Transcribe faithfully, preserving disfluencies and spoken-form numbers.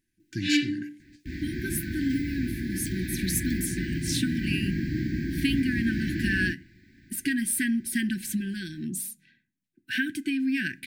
Thanksgiving. What was the law enforcement's response to this? Surely, finger in a locker, it's going to send, send off some alarms. How did they react?